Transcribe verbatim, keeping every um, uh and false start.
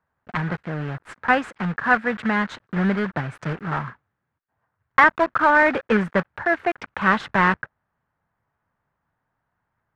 and affiliates. Price and coverage match limited by state law. Apple Card is the perfect cashback